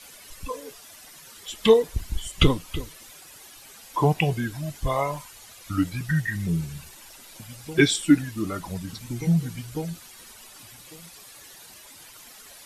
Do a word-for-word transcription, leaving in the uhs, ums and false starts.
Stop, stop, stop. Qu'entendez-vous par le début du monde? Est-ce celui de la grande explosion du Big Bang?